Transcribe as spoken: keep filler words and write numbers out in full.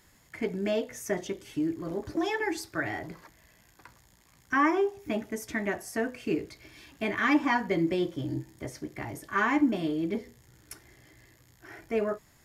could make such a cute little planner spread. I think this turned out so cute. And I have been baking this week, guys. I made, they were